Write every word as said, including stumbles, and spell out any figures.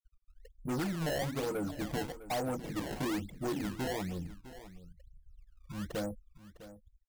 The reason why I'm doing it is because I want you to see what you're doing. Okay? Okay.